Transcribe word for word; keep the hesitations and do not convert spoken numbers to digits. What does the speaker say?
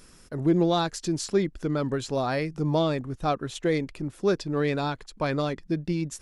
And when relaxed in sleep the members lie, the mind without restraint can flit and reenact by night the deeds